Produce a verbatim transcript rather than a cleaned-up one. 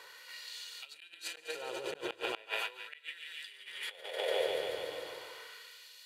I was going to do six, but I was looking at my phone right here.